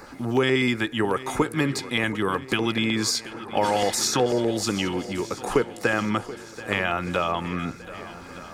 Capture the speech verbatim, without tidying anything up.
way that your equipment and your abilities are all souls, and you, you equip them, and um,